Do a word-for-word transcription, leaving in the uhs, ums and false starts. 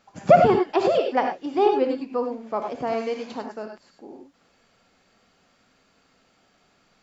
still can actually like is there really people who from S I M then they transfer to school